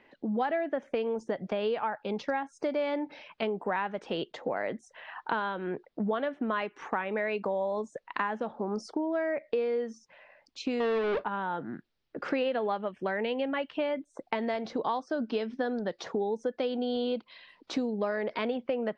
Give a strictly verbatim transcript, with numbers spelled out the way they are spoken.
what are the things that they are interested in and gravitate towards. Um, one of my primary goals as a homeschooler is to um, create a love of learning in my kids, and then to also give them the tools that they need to learn anything that